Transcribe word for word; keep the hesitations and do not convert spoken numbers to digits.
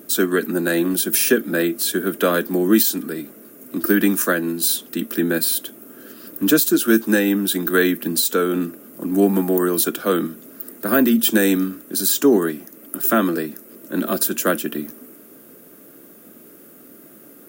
also written the names of shipmates who have died more recently, including friends deeply missed. And just as with names engraved in stone on war memorials at home, behind each name is a story, a family, an utter tragedy.